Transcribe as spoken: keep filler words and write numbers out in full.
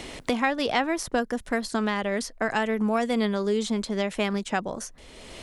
They hardly ever spoke of personal matters or uttered more than an allusion to their family troubles.